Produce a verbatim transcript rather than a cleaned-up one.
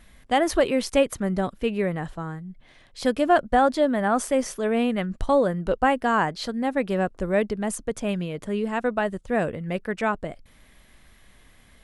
That is what your statesmen don't figure enough on. She'll give up Belgium and Alsace-Lorraine and Poland, but by God, she'll never give up the road to Mesopotamia till you have her by the throat and make her drop it.